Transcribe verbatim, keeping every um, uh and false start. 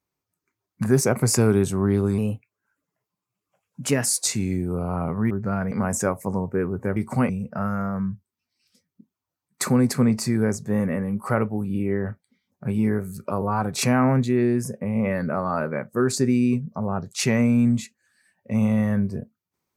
This episode is really just to uh, rebody myself a little bit with every acquaintance. Um, twenty twenty-two has been an incredible year, a year of a lot of challenges and a lot of adversity, a lot of change. And